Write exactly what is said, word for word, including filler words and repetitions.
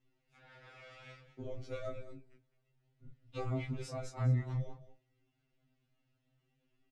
Und ähm, dann habe ich mir das alles angeguckt.